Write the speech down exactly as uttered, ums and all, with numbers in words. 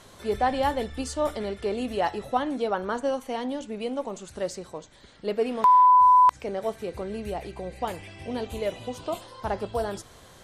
Propietaria del piso en el que Livia y Juan llevan más de doce años viviendo con sus tres hijos. Le pedimos que negocie con Livia y con Juan un alquiler justo para que puedan